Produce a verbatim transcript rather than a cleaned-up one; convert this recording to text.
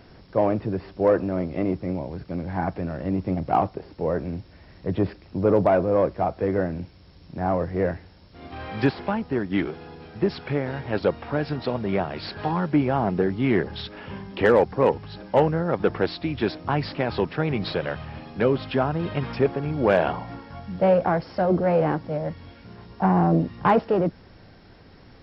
go into the sport knowing anything what was going to happen or anything about the sport, and it just little by little it got bigger, and now we're here. Despite their youth, this pair has a presence on the ice far beyond their years. Carol Probst, owner of the prestigious Ice Castle Training Center, knows Johnny and Tiffany well. They are so great out there. Um, I skated